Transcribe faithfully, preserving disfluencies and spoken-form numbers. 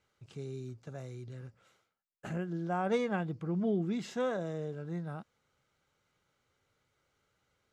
che i trailer. L'arena di Promovies, eh, l'arena